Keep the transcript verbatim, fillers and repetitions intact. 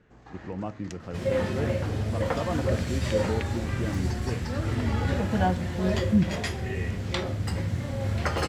דיפלומטים וכיוצא בזה, במצב הנוכחי שבו טורקיה נמצאת.